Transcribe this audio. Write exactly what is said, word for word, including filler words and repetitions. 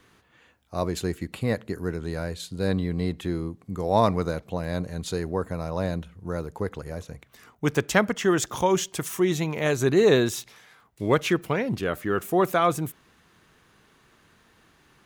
Obviously, if you can't get rid of the ice, then you need to go on with that plan and say, where can I land rather quickly, I think. With the temperature as close to freezing as it is, what's your plan, Jeff? You're at four thousand